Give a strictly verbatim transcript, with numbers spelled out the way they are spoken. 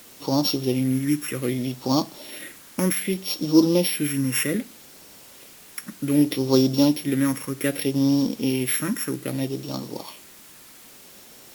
points. Si vous avez mis huit, il y aurait eu huit points. Ensuite, il vous le met sous une échelle. Donc vous voyez bien qu'il le met entre quatre virgule cinq et cinq, ça vous permet de bien le voir.